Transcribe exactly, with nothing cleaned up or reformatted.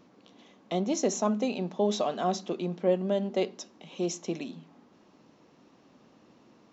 and this is something imposed on us to implement it hastily